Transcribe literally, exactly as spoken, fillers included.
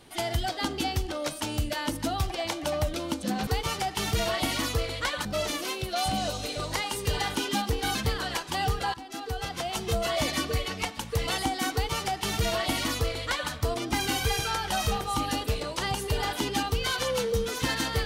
Hacerlo también, no sigas corriendo, lucha, ven a que tú quieres, ay, conmigo, ay, mira si lo mío tengo la deuda que no la tengo, vale la pena que tú quieres, vale la pena que tú quieres, ay, póngame ese coro como es, ay, mira si lo mío